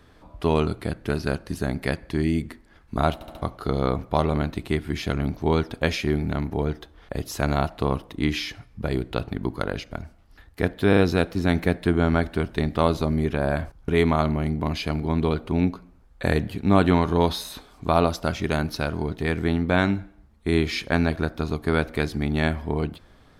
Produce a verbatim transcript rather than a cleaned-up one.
tól kétezer-tizenkettőig már csak parlamenti képviselőnk volt, esélyünk nem volt egy szenátort is bejuttatni Bukarestben. kétezer-tizenkettőben megtörtént az, amire rémálmainkban sem gondoltunk. Egy nagyon rossz választási rendszer volt érvényben, és ennek lett az a következménye, hogy